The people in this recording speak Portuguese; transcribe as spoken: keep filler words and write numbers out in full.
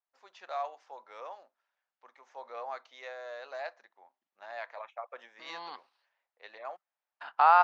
Fui tirar o fogão, porque o fogão aqui é elétrico, né, aquela chapa de vidro, Hum. ele é um Ah,